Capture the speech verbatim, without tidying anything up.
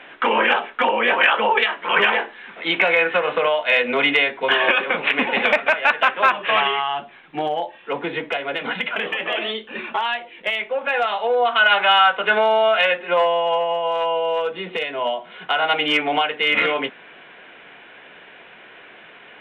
ゴーヤゴーヤゴーヤゴーヤゴーヤ。いい加減そろそろ、えー、ノリでこのメッセージをやりたいと思ってます。もうろくじゅっかいまで間近で、本当にはい、えー、今回は大原がとても、えー、と人生の荒波に揉まれているようみ